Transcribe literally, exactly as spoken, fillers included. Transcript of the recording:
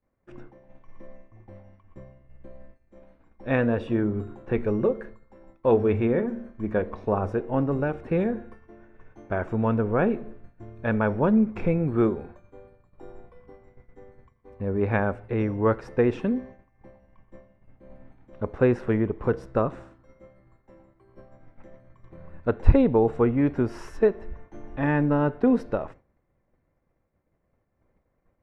And as you take a look over here, we got closet on the left here, bathroom on the right, and my one king room. Here we have a workstation, a place for you to put stuff, a table for you to sit and uh, do stuff.